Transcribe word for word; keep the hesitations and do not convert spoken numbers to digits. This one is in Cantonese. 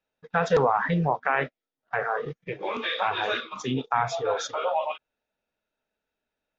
家姐話興和街係喺屯門但係唔知巴士路線